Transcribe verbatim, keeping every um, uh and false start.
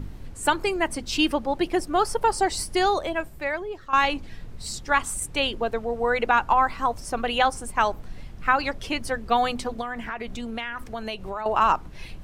something that's achievable, because most of us are still in a fairly high stress state, whether we're worried about our health, somebody else's health, how your kids are going to learn how to do math when they grow up.